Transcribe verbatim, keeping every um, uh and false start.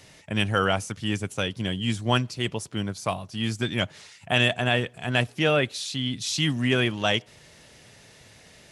And in her recipes, it's like, you know, use one tablespoon of salt, use the, you know, and, and I, and I feel like she, she really liked